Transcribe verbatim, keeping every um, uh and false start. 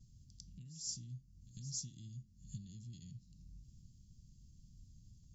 R C, N C E, and A V A.